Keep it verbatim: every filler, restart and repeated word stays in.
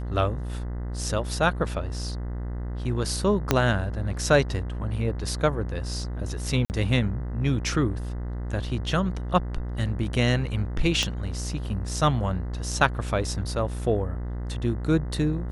love, self-sacrifice. He was so glad and excited when he had discovered this, as it seemed to him, new truth, that he jumped up and began impatiently seeking someone to sacrifice himself for, to do good to,